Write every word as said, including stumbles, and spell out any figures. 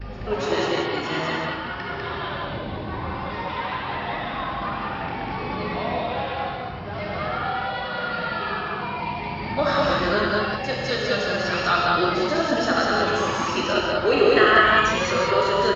我觉得就就就是想到，我我真的是没想到这个主题的，我以为大家听说都是这。